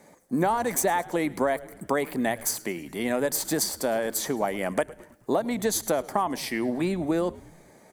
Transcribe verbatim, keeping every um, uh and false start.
Not exactly break, breakneck speed. You know, that's just, uh, it's who I am. But let me just uh, promise you, we will